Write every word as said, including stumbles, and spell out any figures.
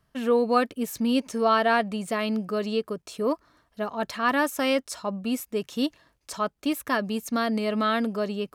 Robert स्मिथद्वारा design गरिएको थियो र अठार सय छब्बिसदेखि छत्तिसका बिचमा निर्माण गरिएको